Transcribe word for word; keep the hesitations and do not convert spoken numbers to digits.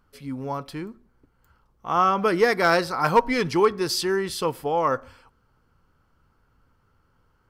if you want to. Um, but yeah, guys, I hope you enjoyed this series so far.